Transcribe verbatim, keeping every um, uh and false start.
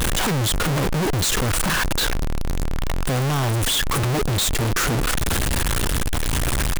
The tongues could not witness to a fact. Their mouths could witness to a truth.